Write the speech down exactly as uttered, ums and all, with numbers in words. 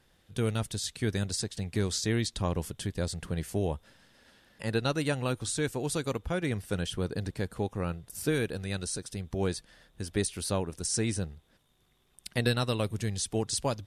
do enough to secure the under sixteen Girls Series title for two thousand twenty-four. And another young local surfer also got a podium finish with Indika Corcoran third in the under sixteen boys, his best result of the season. And another local junior sport, despite the